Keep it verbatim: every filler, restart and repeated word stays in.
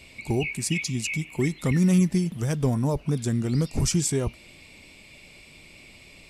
को किसी चीज की कोई कमी नहीं थी। वह दोनों अपने जंगल में खुशी से